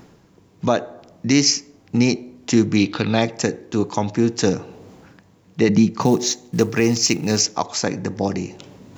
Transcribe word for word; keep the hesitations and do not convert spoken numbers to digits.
but this need to be connected to a computer that decodes the brain signals outside the body.